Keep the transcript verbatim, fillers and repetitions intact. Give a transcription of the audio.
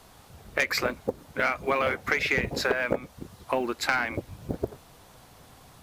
Excellent. Yeah, well, I appreciate um, all the time